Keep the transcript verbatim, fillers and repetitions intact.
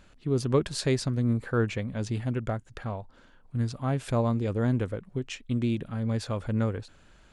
He was about to say something encouraging as he handed back the towel, when his eye fell on the other end of it, which, indeed, I myself had noticed.